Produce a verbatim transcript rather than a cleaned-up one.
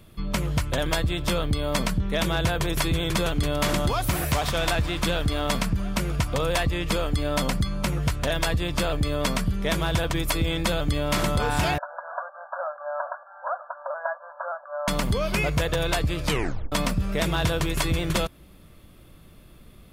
ẹ má jíjọ mi o, kẹ má lọ bí ti Indo mi o. Wàṣọlá jíjọ mi o, ó yá jíjọ mi o. Ẹ má jíjọ mi o, kẹ má lọ bí ti Indo mi o. Ọ̀tẹ̀dọ̀ la jíjọ, kẹ má lọ bí ti Indo.